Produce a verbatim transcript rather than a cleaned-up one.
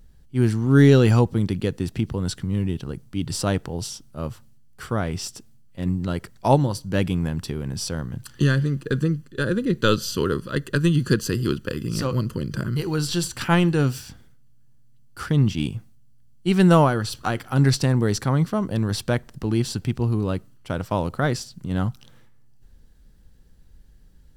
he was really hoping to get these people in this community to like be disciples of Christ, and like almost begging them to in his sermon. Yeah, I think I think I think it does sort of. I, I think you could say he was begging so at one point in time. It was just kind of cringy, even though I res- I understand where he's coming from and respect the beliefs of people who like try to follow Christ. You know.